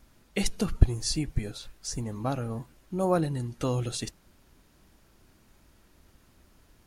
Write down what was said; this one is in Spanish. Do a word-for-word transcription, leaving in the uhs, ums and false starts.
Estos principios, sin embargo, no valen en todos los sistemas.